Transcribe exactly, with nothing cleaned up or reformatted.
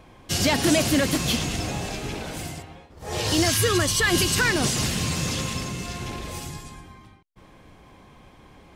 弱滅の時。Inazuma shines eternal!